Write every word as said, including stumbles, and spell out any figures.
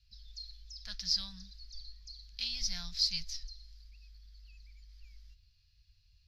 dat de zon in jezelf zit.